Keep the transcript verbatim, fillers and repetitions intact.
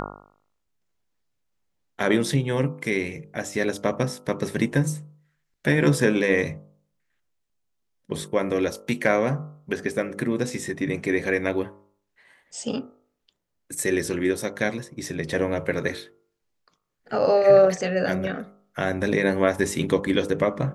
Había un señor que hacía las papas, papas fritas, pero se le, pues cuando las picaba, ves que están crudas y se tienen que dejar en agua. Sí. Se les olvidó sacarlas y se le echaron a perder. Oh, Era- se le Anda, dañó. ándale, eran más de cinco kilos de papa